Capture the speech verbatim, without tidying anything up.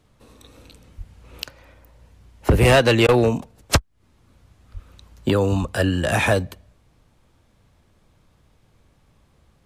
ففي هذا اليوم، يوم الأحد،